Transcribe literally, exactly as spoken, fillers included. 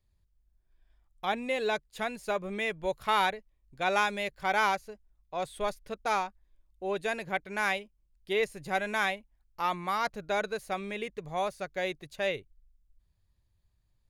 अन्य लक्षणसभमे बोखार, गलामे खराश, अस्वस्थता, ओजन घटनाइ, केस झड़नाइ, आ माथ दर्द सम्मिलित भऽ सकैत छै।